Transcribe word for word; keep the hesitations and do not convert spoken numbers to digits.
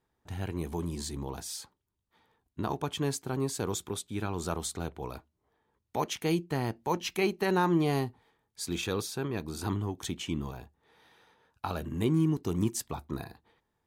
Herně voní zimoles. Na opačné straně se rozprostíralo zarostlé pole. Počkejte, počkejte na mě, slyšel jsem, jak za mnou křičí Noé. Ale není mu to nic platné.